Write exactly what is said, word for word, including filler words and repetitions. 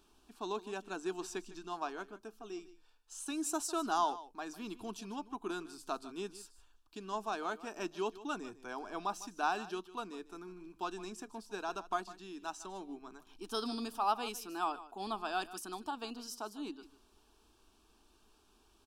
Ele falou que ia trazer você aqui de Nova York, eu até falei, sensacional. Mas, Vini, continua procurando os Estados Unidos, porque Nova York é de outro planeta, é uma cidade de outro planeta, não pode nem ser considerada parte de nação alguma, né? E todo mundo me falava isso, né? Ó, com Nova York você não tá vendo os Estados Unidos.